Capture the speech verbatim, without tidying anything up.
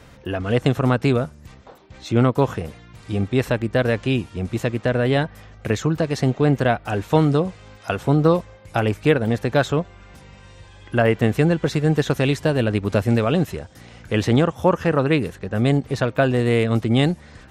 la maleza informativa, si uno coge y empieza a quitar de aquí y empieza a quitar de allá, resulta que se encuentra al fondo, al fondo, a la izquierda en este caso, la detención del presidente socialista de la Diputación de Valencia, el señor Jorge Rodríguez, que también es alcalde de Ontinyent,